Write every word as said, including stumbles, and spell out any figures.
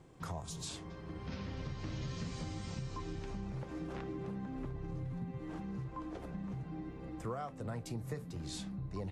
Costs. Throughout the nineteen fifties, the